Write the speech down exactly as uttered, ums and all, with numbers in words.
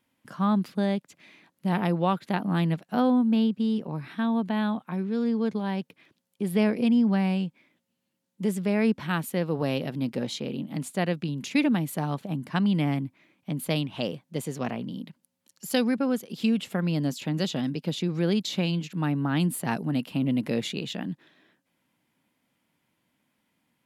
conflict, that I walked that line of, oh, maybe, or how about, I really would like, is there any way, this very passive way of negotiating, instead of being true to myself and coming in and saying, hey, this is what I need. So Rupa was huge for me in this transition because she really changed my mindset when it came to negotiation.